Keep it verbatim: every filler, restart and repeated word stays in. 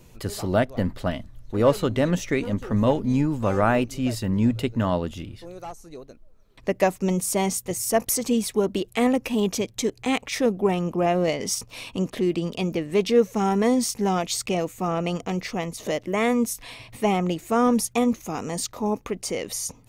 to select and plant. We also demonstrate and promote new varieties and new technologies. The government says the subsidies will be allocated to actual grain growers, including individual farmers, large-scale farming on transferred lands, family farms and farmers' cooperatives.